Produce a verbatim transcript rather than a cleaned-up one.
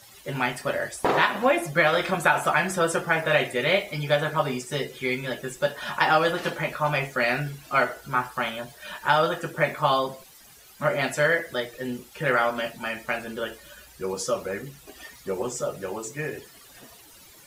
in my Twitter. So that voice barely comes out, so I'm so surprised that I did it, and you guys are probably used to hearing me like this, but I always like to prank call my friends, or my friend. I always like to prank call or answer, like, and kid around with my, my friends and be like, yo, what's up, baby? Yo, what's up? Yo, what's good?